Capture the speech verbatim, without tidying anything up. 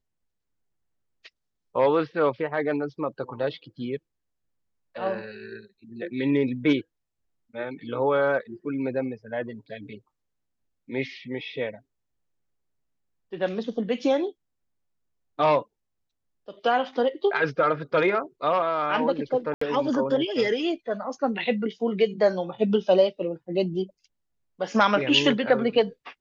هو بص، هو في حاجة الناس ما بتاكلهاش كتير، اه. آه من البيت. فاهم؟ اللي هو الفول المدمس العادي بتاع البيت، مش مش شارع. تدمسه في البيت يعني؟ اه. طب تعرف طريقته؟ عايز تعرف الطريقة؟ اه آه، هقول عندك لك الطريقة، الطريقة حافظ والمكونات الطريقة؟ يا كمان. ريت، أنا أصلا بحب الفول جدا وبحب الفلافل والحاجات دي، بس ما عملتوش في جميل البيت قبل أوي. كده.